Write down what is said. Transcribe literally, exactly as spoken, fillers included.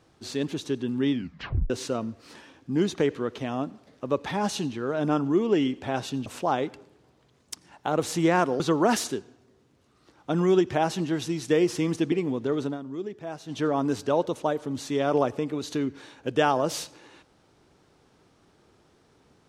was interested in reading this um, newspaper account of a passenger, an unruly passenger flight out of Seattle, was arrested. Unruly passengers these days seems to be, well, there was an unruly passenger on this Delta flight from Seattle, I think it was to uh, Dallas.